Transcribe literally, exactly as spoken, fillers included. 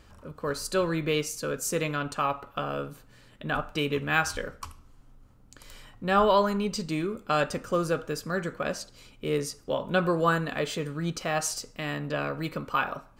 of course, still rebased, so it's sitting on top of an updated master. Now all I need to do uh, to close up this merge request is, well, number one, I should retest and uh, recompile.